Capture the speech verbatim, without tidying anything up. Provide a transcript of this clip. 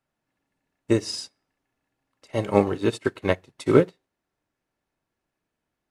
this ten ohm resistor connected to it.